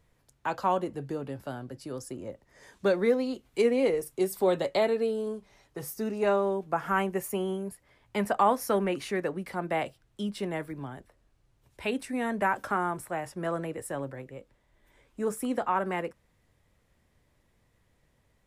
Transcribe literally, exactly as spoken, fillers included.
I called it the building fund, but you'll see it. But really, it is. It's for the editing, the studio, behind the scenes, and to also make sure that we come back each and every month. Patreon.com slash melanated celebrated. You'll see the automatic